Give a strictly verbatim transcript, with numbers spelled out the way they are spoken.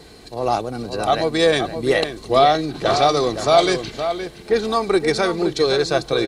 Hola, buenas noches. Vamos bien, bien. Juan Casado González, que es un hombre que sabe mucho de esas tradiciones.